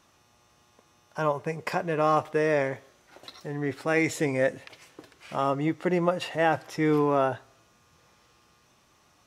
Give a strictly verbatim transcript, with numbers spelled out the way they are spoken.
I don't think cutting it off there and replacing it, um, you pretty much have to uh,